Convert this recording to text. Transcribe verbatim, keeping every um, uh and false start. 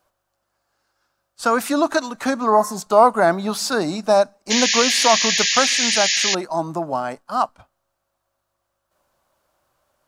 So if you look at Kubler-Ross's diagram, you'll see that in the grief cycle, depression's actually on the way up.